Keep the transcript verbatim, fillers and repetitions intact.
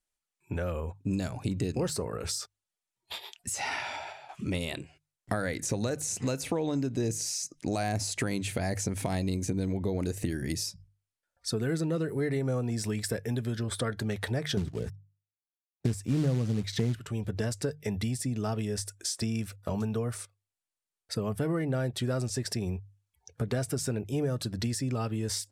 No. No, he didn't. Or Saurus. Man. All right, so let's let's roll into this last strange facts and findings, and then we'll go into theories. So there's another weird email in these leaks that individuals started to make connections with. This email was an exchange between Podesta and D C lobbyist Steve Elmendorf. So on February ninth, twenty sixteen, Podesta sent an email to the D C lobbyist